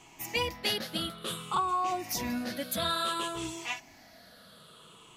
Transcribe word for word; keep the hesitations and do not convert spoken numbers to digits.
Beep, beep, beep, all through the town.